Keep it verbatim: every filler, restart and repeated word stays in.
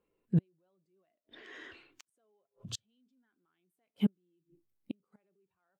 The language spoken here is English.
they will do it. So changing that mindset can be incredibly